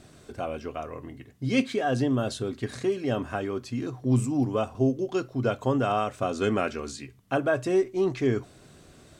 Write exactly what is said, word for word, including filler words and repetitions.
توجه قرار میگیره. یکی از این مسائل که خیلی هم حیاتیه حضور و حقوق کودکان در فضای مجازی. البته این که